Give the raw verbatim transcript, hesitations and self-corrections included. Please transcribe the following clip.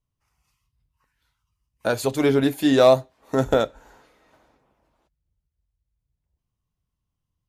Ah, surtout les jolies filles, hein.